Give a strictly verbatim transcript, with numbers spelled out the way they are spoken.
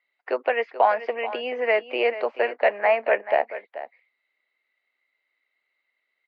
के ऊपर रिस्पॉन्सिबिलिटीज रहती है तो फिर करना ही पड़ता है।